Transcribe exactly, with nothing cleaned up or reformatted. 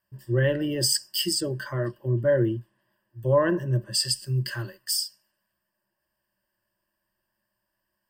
rarely a schizocarp or berry, borne in a persistent calyx.